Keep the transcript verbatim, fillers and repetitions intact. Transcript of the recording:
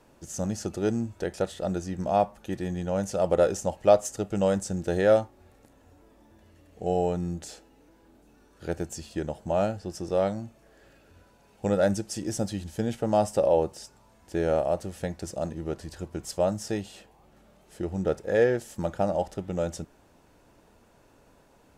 Ist noch nicht so drin. Der klatscht an der sieben ab, geht in die neunzehn, aber da ist noch Platz. Triple neunzehn hinterher. Und rettet sich hier nochmal sozusagen. hunderteinundsiebzig ist natürlich ein Finish beim Master Out. Der Arthur fängt es an über die Triple zwanzig für hundertelf. Man kann auch Triple neunzehn